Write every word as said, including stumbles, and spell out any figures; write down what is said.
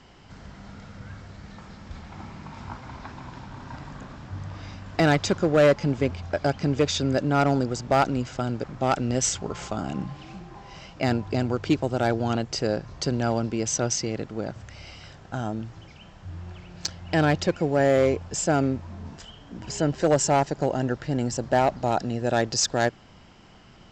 And I took away a, convic- a conviction that not only was botany fun, but botanists were fun, and and were people that I wanted to, to know and be associated with. Um, and I took away some some philosophical underpinnings about botany that I described